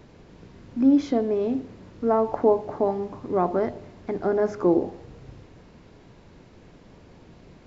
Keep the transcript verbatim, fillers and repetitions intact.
Lee Shermay Lau Kuo Kwong Robert and Ernest Goh